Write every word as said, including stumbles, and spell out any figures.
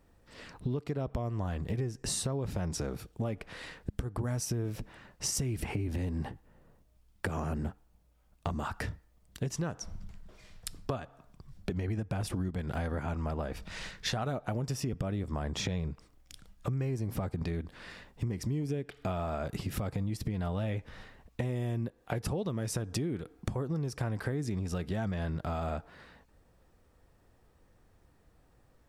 Look it up online. It is so offensive. Like, progressive safe haven gone amok. It's nuts. But but maybe the best Reuben I ever had in my life. Shout out. I went to see a buddy of mine, Shane. Amazing fucking dude. He makes music. Uh, he fucking used to be in L A. And I told him, I said, dude, Portland is kind of crazy. And he's like, yeah, man. Uh,